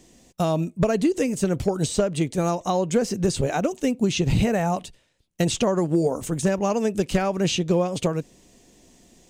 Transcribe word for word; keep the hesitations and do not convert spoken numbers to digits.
Um, but I do think it's an important subject, and I'll, I'll address it this way. I don't think we should head out and start a war. For example, I don't think the Calvinists should go out and start a